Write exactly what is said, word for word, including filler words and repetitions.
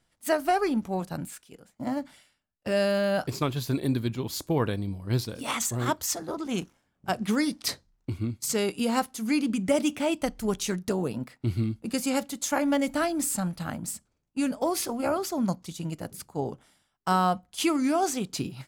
It's a very important skill. Yeah? Uh, it's not just an individual sport anymore, is it? Yes, right? Absolutely. Uh, grit. Mm-hmm. So you have to really be dedicated to what you're doing, mm-hmm. because you have to try many times sometimes. You also, we are also not teaching it at school. Uh, curiosity.